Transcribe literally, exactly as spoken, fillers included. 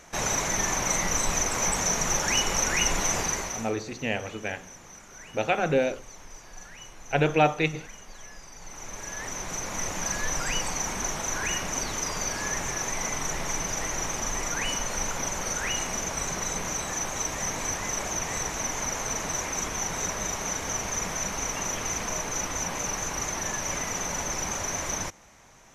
Analisisnya ya maksudnya. Bahkan ada ada pelatih